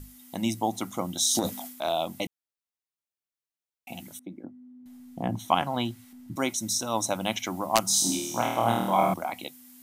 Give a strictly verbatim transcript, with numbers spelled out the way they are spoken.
and these bolts are prone to slip uh, at hand or figure. And finally, brakes themselves have an extra rod sleeve right on the bottom bracket,